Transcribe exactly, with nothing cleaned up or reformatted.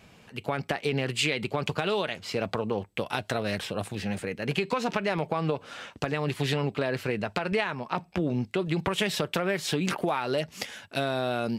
di quanta energia e di quanto calore si era prodotto attraverso la fusione fredda. Di che cosa parliamo quando parliamo di fusione nucleare fredda? Parliamo appunto di un processo attraverso il quale eh,